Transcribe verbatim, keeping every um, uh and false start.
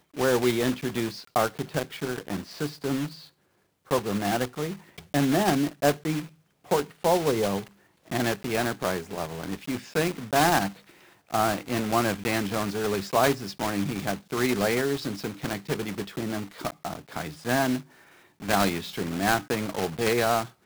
where we introduce architecture and systems programmatically, and then at the portfolio and at the enterprise level. And if you think back uh, in one of Dan Jones' early slides this morning, he had three layers and some connectivity between them, uh, Kaizen, value stream mapping, Obeya,